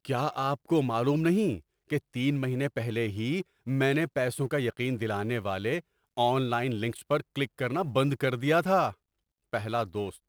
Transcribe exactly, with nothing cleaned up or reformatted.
کیا آپ کو معلوم نہیں کہ تین مہینے پہلے ہی میں نے پیسوں کا یقین دلانے والے on line links per click کرنا بند کر دیا تھا؟ (پہلا دوست)